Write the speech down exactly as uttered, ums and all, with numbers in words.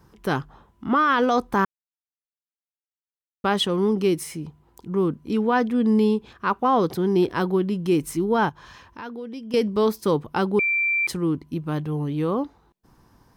máa lọ́ta Bashorun Gate Road. Iwájú ní apá ọ̀tún ní Agodi Gate wà. Agodi Gate bus stop Agodi Road Ìbàdàn Ọ̀yọ́.